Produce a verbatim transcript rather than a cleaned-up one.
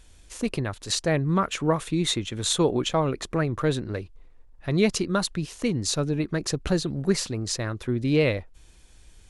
thick enough to stand much rough usage of a sort which I will explain presently, and yet it must be thin so that it makes a pleasant whistling sound through the air.